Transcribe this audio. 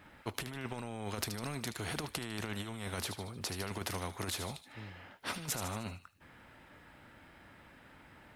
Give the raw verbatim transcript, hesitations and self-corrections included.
또 비밀번호 같은 경우는 이제 그 해독기를 이용해 가지고 이제 열고 들어가고 그러죠. 음. 항상